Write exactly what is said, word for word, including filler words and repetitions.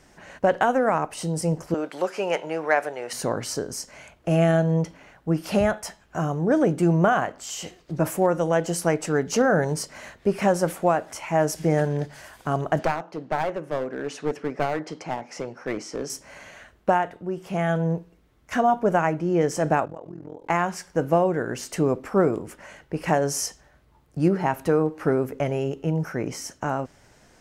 But other options include looking at new revenue sources, and we can't um, really do much before the legislature adjourns because of what has been um, adopted by the voters with regard to tax increases. But we can come up with ideas about what we will ask the voters to approve, because you have to approve any increase of